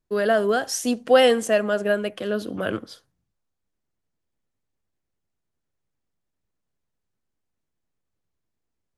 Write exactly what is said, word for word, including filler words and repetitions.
tuve la duda, sí pueden ser más grandes que los humanos.